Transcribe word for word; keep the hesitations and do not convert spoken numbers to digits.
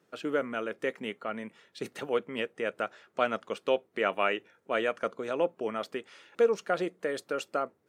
syvemmälle tekniikkaan, niin sitten voit miettiä, että painatko stoppia vai, vai jatkatko ihan loppuun asti. Peruskäsitteistöstä